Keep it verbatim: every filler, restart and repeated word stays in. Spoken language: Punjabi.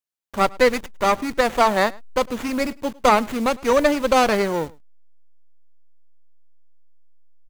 ਖਾਤੇ ਵਿੱਚ ਕਾਫੀ ਪੈਸਾ ਹੈ ਤਾਂ ਤੁਸੀਂ ਮੇਰੀ ਭੁਗਤਾਨ ਸੀਮਾ ਕਿਉਂ ਨਹੀਂ ਵਧਾ ਰਹੇ ਹੋ?